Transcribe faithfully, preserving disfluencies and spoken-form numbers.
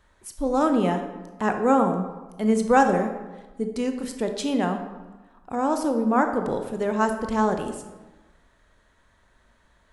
Spologna at Rome and his brother, the Duke of Strachino, are also remarkable for their hospitalities.